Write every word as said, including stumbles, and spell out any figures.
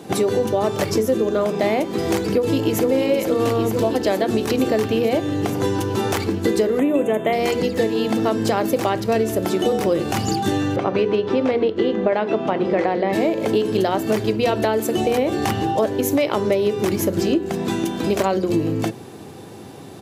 सब्जियों को बहुत अच्छे से धोना होता है क्योंकि इसमें बहुत ज़्यादा मिट्टी निकलती है, तो ज़रूरी हो जाता है कि करीब हम चार से पाँच बार इस सब्ज़ी को धोएं। तो अब ये देखिए मैंने एक बड़ा कप पानी का डाला है, एक गिलास भर के भी आप डाल सकते हैं और इसमें अब मैं ये पूरी सब्ज़ी निकाल दूँगी।